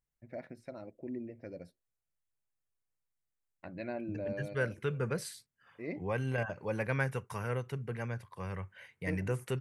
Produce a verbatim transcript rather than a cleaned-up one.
في اخر السنه على كل اللي انت درسته. عندنا ال ده بالنسبة للطب بس؟ ايه. ولا ولا جامعة القاهرة، طب جامعة القاهرة يعني طب. ده الطب